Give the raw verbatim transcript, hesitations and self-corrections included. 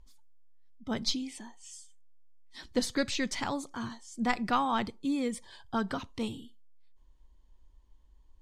but Jesus. The scripture tells us that God is agape.